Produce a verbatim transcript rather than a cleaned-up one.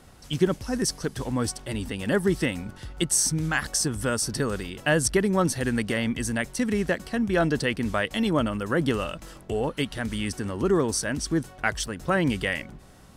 You can apply this clip to almost anything and everything. It smacks of versatility, as getting one's head in the game is an activity that can be undertaken by anyone on the regular, or it can be used in the literal sense with actually playing a game.